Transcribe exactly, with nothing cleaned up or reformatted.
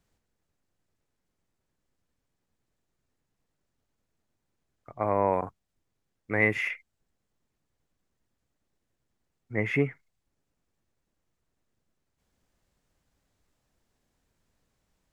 اه ماشي. ماشي.